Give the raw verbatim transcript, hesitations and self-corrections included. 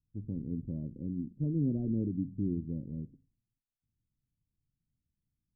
perform improv. And something that I know to be true is that, like,